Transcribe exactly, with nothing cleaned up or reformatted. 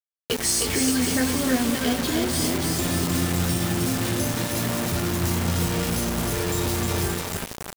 Extremely careful around the edges.